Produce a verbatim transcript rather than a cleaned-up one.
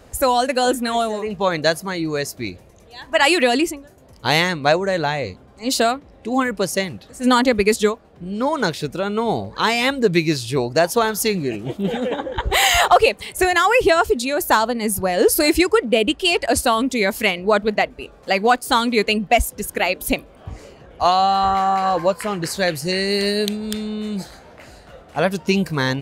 So all the girls know. Selling point. That's my U S P. Yeah. But are you really single? I am. Why would I lie? Are you sure? two hundred percent. This is not your biggest joke? No, Nakshatra, no. I am the biggest joke. That's why I'm single. Okay, so now we're here for Jio Sawan as well. So if you could dedicate a song to your friend, what would that be? Like, what song do you think best describes him? Uh, what song describes him? I'll have to think, man.